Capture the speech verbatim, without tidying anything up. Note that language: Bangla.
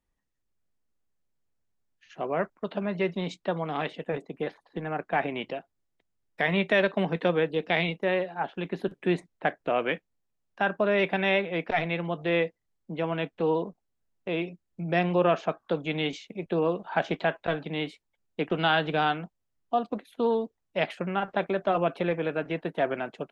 সবার প্রথমে যে জিনিসটা মনে হয় সেটা হচ্ছে কি সিনেমার কাহিনীটা। কাহিনীটা এরকম হইতে হবে যে কাহিনীতে আসলে কিছু টুইস্ট থাকতে হবে। তারপরে এখানে এই কাহিনীর মধ্যে যেমন একটু এই ব্যঙ্গরসাত্মক জিনিস, একটু হাসি ঠাট্টার জিনিস, একটু নাচ গান, অল্প কিছু অ্যাকশন না থাকলে তো আবার ছেলেপেলেরা যেতে চাবে না। ছোট